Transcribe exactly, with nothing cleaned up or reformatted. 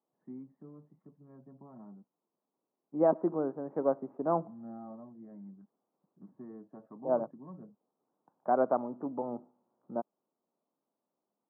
Six eu assisti a primeira temporada. E a segunda, você não chegou a assistir, não? Não, não vi ainda. Você, você achou bom a segunda? Cara, tá muito bom.